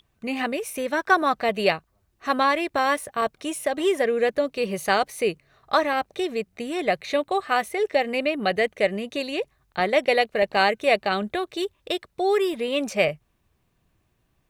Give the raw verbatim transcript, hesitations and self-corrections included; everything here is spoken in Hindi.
ने हमें सेवा का मौका दिया। हमारे पास आपकी सभी ज़रूरतों के हिसाब से और आपके वित्तीय लक्ष्यों को हासिल करने में मदद करने के लिए अलग अलग प्रकार के अकाउंटों की एक पूरी रेंज है।